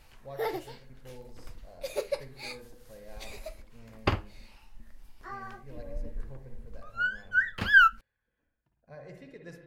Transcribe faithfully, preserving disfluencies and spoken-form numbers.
watch different people's uh, big boards play out, and, and you know, like I said, you're hoping for that home run. Uh, I think at this